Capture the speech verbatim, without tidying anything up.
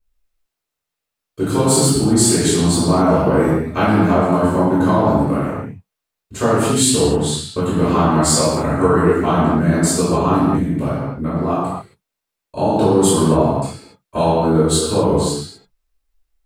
The closest police station was a mile away. I didn't have my phone to call anybody. I tried a few stores, looking behind myself in a hurry to find the man still behind me, but no luck. All doors were locked, all windows closed.